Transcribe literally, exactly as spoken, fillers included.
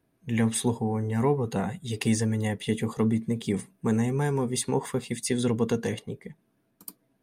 Для обслуговування робота, який заміняє п'ятьох робітників, ми наймаємо вісьмох фахівців з робототехніки.